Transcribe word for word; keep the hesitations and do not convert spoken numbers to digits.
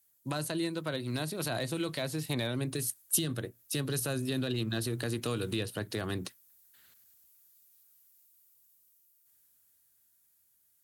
vas saliendo para el gimnasio, o sea, eso es lo que haces generalmente es siempre, siempre estás yendo al gimnasio casi todos los días prácticamente.